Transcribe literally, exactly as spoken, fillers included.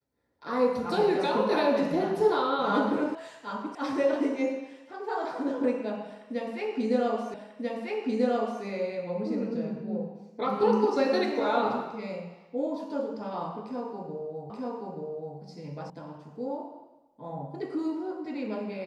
아이 돗자리일까? 그래야지 텐트랑. 아, 그럼, 아, 그, 아, 내가 이게 상상을 하다 보니까 그냥 생 비닐하우스, 그냥 생 비닐하우스에 머무시는 음. 줄 알고. 라프라프도 해드릴 거야. 좋게. 오, 좋다, 좋다. 그렇게 하고 뭐, 그렇게 하고 뭐, 그치. 맛있다 주고. 어. 근데 그분들이 만약에